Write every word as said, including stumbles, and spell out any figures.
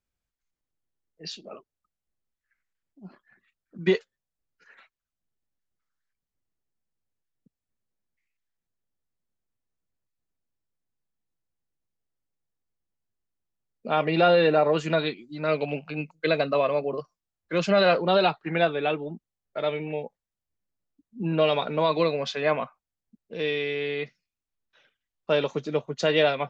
Es una locura. Bien, a mí la de la Rose y una, que- y una como que, que la cantaba, no me acuerdo. Creo que es una de, la- una de las primeras del álbum. Ahora mismo no, la ma- no me acuerdo cómo se llama. Eh, joder, lo escuché, lo escuché ayer además.